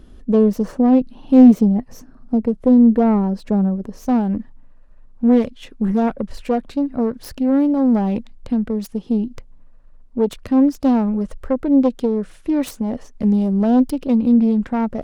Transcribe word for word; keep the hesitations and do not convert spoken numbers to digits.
There is a slight haziness, like a thin gauze drawn over the sun, which, without obstructing or obscuring the light, tempers the heat, which comes down with perpendicular fierceness in the Atlantic and Indian tropics.